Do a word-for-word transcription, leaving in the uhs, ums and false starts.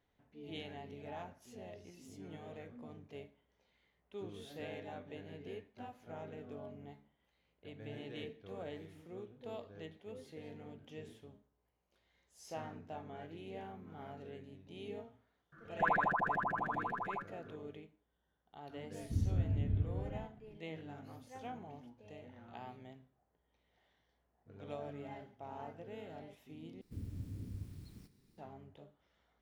piena di grazia, il Signore è con te. Tu sei la benedetta fra le donne, e benedetto è il frutto del tuo seno, Gesù. Santa Maria, Madre di Dio, prega per noi peccatori, adesso e nell'ora della nostra morte. Amen. Gloria al Padre, al Figlio e al Santo,